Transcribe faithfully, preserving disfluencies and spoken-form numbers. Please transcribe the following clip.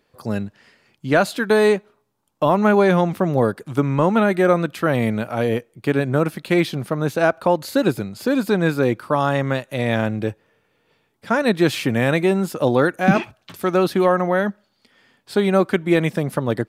Brooklyn. Yesterday, on my way home from work, the moment I get on the train, I get a notification from this app called Citizen. Citizen is a crime and kind of just shenanigans alert app for those who aren't aware. So, you know, it could be anything from like a